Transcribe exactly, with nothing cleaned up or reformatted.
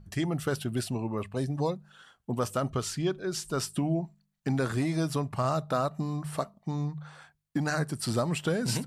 themenfest, wir wissen, worüber wir sprechen wollen. Und was dann passiert ist, dass du in der Regel so ein paar Daten, Fakten, Inhalte zusammenstellst mhm.